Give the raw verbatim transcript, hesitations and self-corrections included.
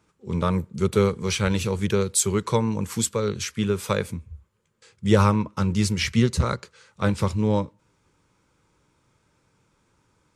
Und dann wird er wahrscheinlich auch wieder zurückkommen und Fußballspiele pfeifen. Wir haben an diesem Spieltag einfach nur